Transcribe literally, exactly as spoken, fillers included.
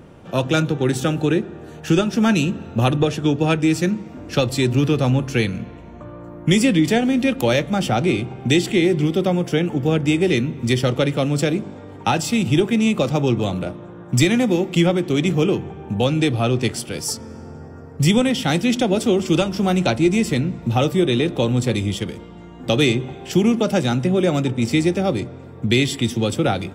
অক্লান্ত পরিশ্রম করে সুধাংশু মানি ভারতবর্ষকে উপহার দিয়েছেন সবচেয়ে দ্রুততম ট্রেন। নিজের রিটায়ারমেন্টের কয়েক মাস আগে দেশকে দ্রুততম ট্রেন উপহার দিয়ে গেলেন যে সরকারি কর্মচারী, আজ সেই হিরোকে নিয়ে কথা বলবো আমরা। জেনে নেব কিভাবে তৈরি হলো বন্দে ভারত এক্সপ্রেস। জীবনের সাঁত্রিশটা বছর সুধাংশু মানি কাটিয়ে দিয়েছেন ভারতীয় রেলের কর্মচারী হিসেবে। তবে শুরুর কথা জানতে হলে আমাদের পিছিয়ে যেতে হবে বেশ কিছু বছর আগে।